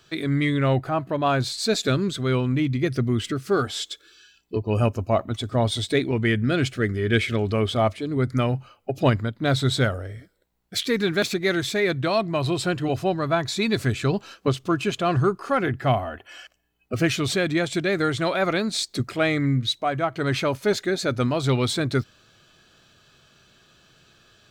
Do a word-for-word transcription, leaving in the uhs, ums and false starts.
Immunocompromised systems will need to get the booster first. Local health departments across the state will be administering the additional dose option with no appointment necessary. State investigators say a dog muzzle sent to a former vaccine official was purchased on her credit card. Officials said yesterday there is no evidence to claims by Doctor Michelle Fiscus that the muzzle was sent to